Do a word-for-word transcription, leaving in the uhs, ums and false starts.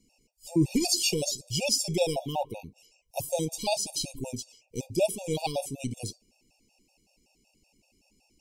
From his chest just to get it open. A fantastic sequence. It definitely has me just